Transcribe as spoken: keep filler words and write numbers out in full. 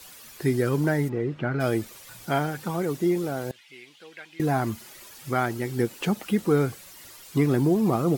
Thì giờ hôm nay để trả lời à, câu hỏi đầu tiên là hiện tôi đang đi làm và nhận được JobKeeper nhưng lại muốn mở một